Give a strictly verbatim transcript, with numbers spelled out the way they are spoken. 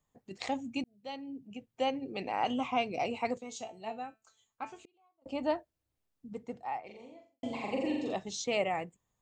بتخاف جدا جدا من اقل حاجه، اي حاجه فيها شقلبه. عارفه في لعبه كده بتبقى اللي هي الحاجات اللي بتبقى في الشارع دي،